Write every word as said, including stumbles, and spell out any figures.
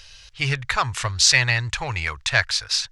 He had come from San Antonio, Texas.